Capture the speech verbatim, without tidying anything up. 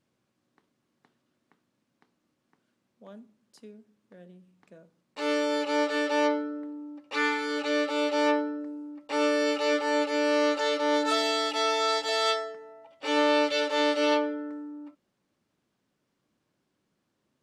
One, two, ready, go.